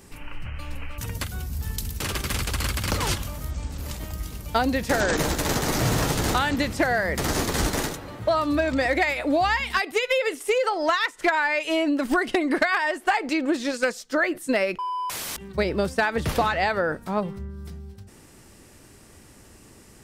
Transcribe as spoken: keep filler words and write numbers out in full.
Undeterred. Undeterred. Little movement. Okay, what? I didn't even see the last guy in the freaking grass. That dude was just a straight snake. Wait, most savage bot ever. Oh.